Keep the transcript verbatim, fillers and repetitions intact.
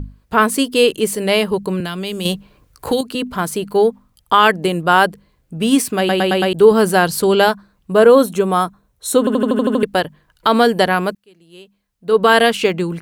फांसी के इस नए हुक्मनामे में खो की फांसी को आठ दिन बाद बीस मई दो हज़ार सोलह बरोज़ जुमा सुबह पर अमल दरामद के लिए दोबारा शेड्यूल